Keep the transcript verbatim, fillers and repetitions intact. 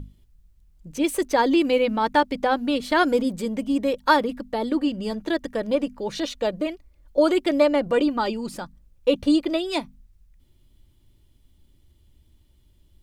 जिस चाल्ली मेरे माता पिता म्हेशा मेरी जिंदगी दे हर इक पैह्लू गी नियंत्रत करने दी कोशश करदे न, ओह्दे कन्नै में बड़ी मायूस आं। एह् ठीक नेईं ऐ।